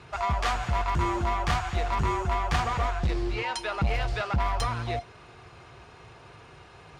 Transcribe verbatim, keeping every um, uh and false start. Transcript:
Rock it, rock it, yeah, fella, yeah, fella, rock it.